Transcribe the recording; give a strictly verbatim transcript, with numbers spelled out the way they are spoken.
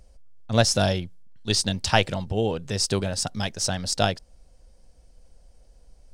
unless they listen and take it on board, they're still going to make the same mistakes.